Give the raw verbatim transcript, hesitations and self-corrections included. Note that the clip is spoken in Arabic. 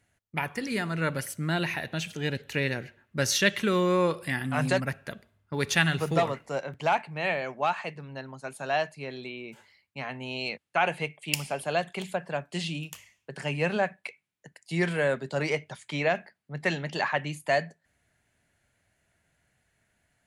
بعتلي اياه مره بس ما لحقت، ما شفت غير التريلر، بس شكله يعني مرتب. هو تشانل فور بالضبط. بلاك ميرور واحد من المسلسلات يلي يعني تعرف هيك في مسلسلات كل فتره بتجي بتغير لك كتير بطريقه تفكيرك، مثل مثل احاديث تاد.